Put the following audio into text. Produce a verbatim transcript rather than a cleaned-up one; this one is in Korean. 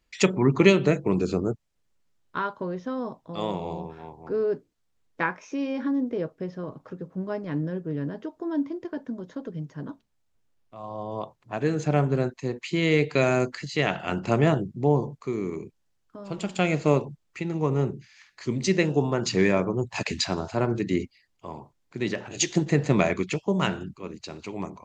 직접 물 끓여도 돼? 그런 데서는? 아, 거기서, 어, 어, 어, 어. 그, 낚시하는데 옆에서 그렇게 공간이 안 넓으려나? 조그만 텐트 같은 거 쳐도 괜찮아? 어, 다른 사람들한테 피해가 크지 아- 않다면, 뭐, 그, 어, 선착장에서 피는 거는 금지된 곳만 제외하고는 다 괜찮아. 사람들이, 어. 근데 이제 아주 큰 텐트 말고 조그만 거 있잖아. 조그만 거.